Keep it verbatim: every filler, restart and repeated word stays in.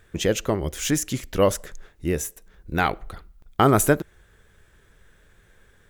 Ucieczką od wszystkich trosk jest nauka. A następnie